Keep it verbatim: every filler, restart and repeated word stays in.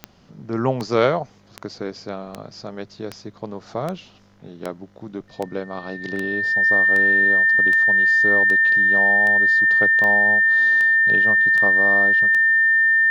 de longues heures, parce que c'est c'est un, c'est un métier assez chronophage. Et il y a beaucoup de problèmes à régler sans arrêt entre les fournisseurs, des clients, des sous-traitants, les gens qui travaillent, les gens qui